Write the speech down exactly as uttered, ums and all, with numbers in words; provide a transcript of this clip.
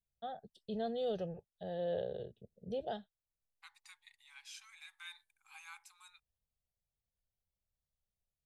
Ha, inanıyorum. Ee, değil mi? Tabii tabii. Ya şöyle ben hayatımın